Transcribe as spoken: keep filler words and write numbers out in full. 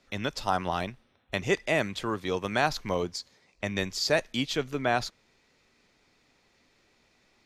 in the timeline and hit M to reveal the mask modes, and then set each of the mask